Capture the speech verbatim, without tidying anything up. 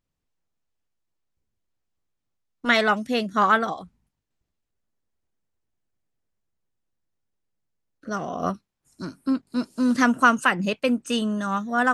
ไม่ร้องเพลงเพราะเหรอหรออืมอืมอืมอืมทำความฝันให้เป็นจริงเนาะว่าเรา